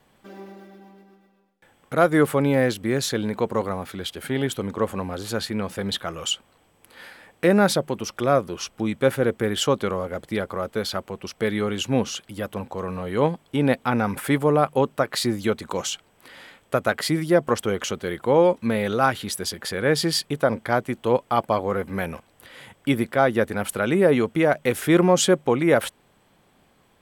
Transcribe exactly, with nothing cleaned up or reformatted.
Ραδιοφωνία Ες Μπι Ες, ελληνικό πρόγραμμα, φίλες και φίλοι. Στο μικρόφωνο μαζί σας είναι ο Θέμης Καλός. Ένας από τους κλάδους που υπέφερε περισσότερο, αγαπητοί ακροατές, από τους περιορισμούς για τον κορονοϊό είναι αναμφίβολα ο ταξιδιωτικός. Τα ταξίδια προς το εξωτερικό, με ελάχιστες εξαιρέσεις, ήταν κάτι το απαγορευμένο. Ειδικά για την Αυστραλία, η οποία εφήρμοσε πολύ αυστηρά